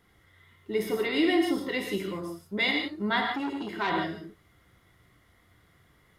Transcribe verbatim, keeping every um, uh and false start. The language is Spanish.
Le sobreviven sus tres hijos, Ben, Matthew y Harold.